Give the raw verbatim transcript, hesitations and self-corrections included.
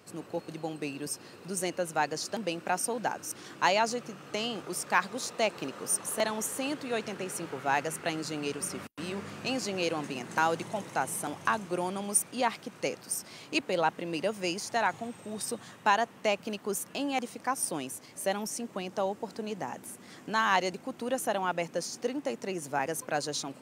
No Corpo de Bombeiros, duzentas vagas também para soldados. Aí a gente tem os cargos técnicos, serão cento e oitenta e cinco vagas para engenheiro civil, engenheiro ambiental, de computação, agrônomos e arquitetos. E pela primeira vez terá concurso para técnicos em edificações, serão cinquenta oportunidades. Na área de cultura serão abertas trinta e três vagas para gestão